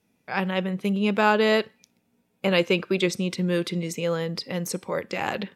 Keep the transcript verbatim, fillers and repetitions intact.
and I've been thinking about it, and I think we just need to move to New Zealand and support Dad